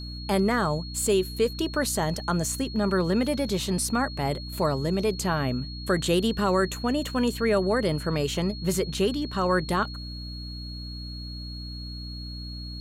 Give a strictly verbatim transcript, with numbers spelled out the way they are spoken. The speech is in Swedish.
And now, save fifty percent on the Sleep Number Limited Edition Smart Bed for a limited time. For J D Power twenty twenty-three award information, visit j d power dot com.